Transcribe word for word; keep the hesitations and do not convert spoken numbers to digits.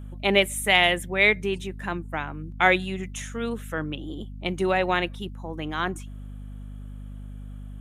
And it says, where did you come from? Are you true for me? And do I want to keep holding on to you?